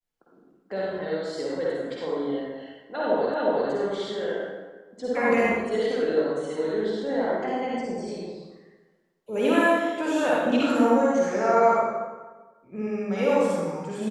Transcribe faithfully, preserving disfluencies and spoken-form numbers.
跟朋友学会怎么抽烟。那我那我就是就刚开始接触这个东西，我就是对啊，干干净净。对，因为就是你可能会觉得，嗯，没有什么，就是